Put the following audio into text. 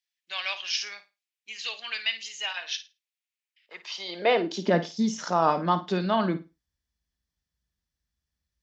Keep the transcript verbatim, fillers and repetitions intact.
dans leur jeu. Ils auront le même visage. Et puis même, Kikaki sera maintenant le